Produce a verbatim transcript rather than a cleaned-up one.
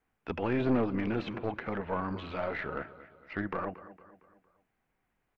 The blazon of the municipal coat of arms is azure, three barrel.